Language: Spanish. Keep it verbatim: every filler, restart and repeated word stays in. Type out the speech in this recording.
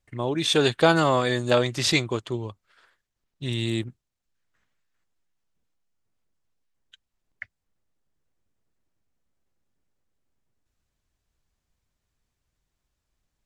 Mauricio Lescano en la veinticinco estuvo. Y